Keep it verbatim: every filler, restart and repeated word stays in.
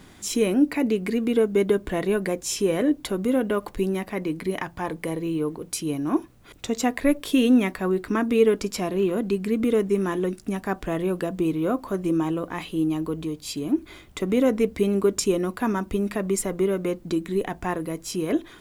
Chieng' ka digri biro bedo prariyo gachiel to biro dok piny nyaka digri apar gariyo gotieno. To chakre kiny nyaka wik mabiro tich ariyo digri biro dhi malo nyaka prariyo gabiriyo kodhi malo ahinya godiechieng'. To biro dhi piny gotieno kama piny kabisa biro bet digri apar gachiel